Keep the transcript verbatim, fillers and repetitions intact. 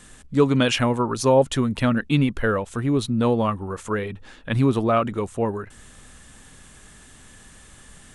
Gilgamesh, however, resolved to encounter any peril, for he was no longer afraid, and he was allowed to go forward.